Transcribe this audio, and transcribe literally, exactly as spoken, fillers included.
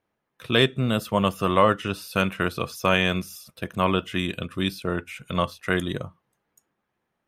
Clayton is one of the largest centres of science, technology and research in Australia.